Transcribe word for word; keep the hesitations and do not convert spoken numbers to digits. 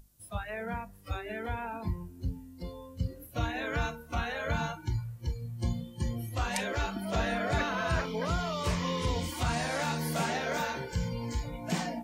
Fire up, fire up. Fire up, fire up. Fire up, fire up. Whoa.